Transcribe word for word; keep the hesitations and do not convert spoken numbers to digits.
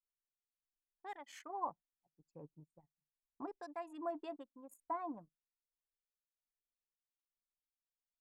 «Хорошо», — отвечает десятый, — «мы туда зимой бегать не станем».